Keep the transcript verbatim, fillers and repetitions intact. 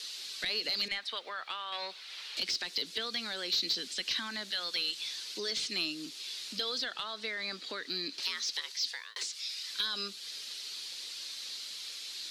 right? I mean, that's what we're all expected. Building relationships, accountability, listening, those are all very important aspects for us. Um,